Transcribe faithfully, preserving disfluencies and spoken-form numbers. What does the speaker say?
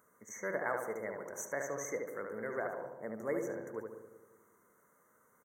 Be sure to outfit him with a special ship for lunar revel, emblazoned with